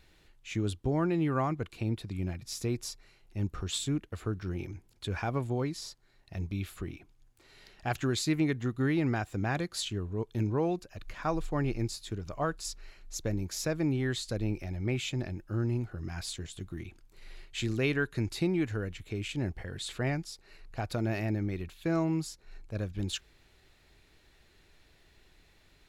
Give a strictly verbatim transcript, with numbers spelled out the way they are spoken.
She was born in Iran but came to the United States in pursuit of her dream, to have a voice and be free. After receiving a degree in mathematics, she enro- enrolled at California Institute of the Arts, spending seven years studying animation and earning her master's degree. She later continued her education in Paris, France, Katana animated films that have been